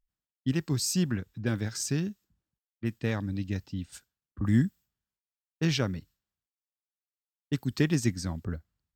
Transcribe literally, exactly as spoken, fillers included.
il est possible d'inverser les termes négatifs plus et jamais. Écoutez les exemples.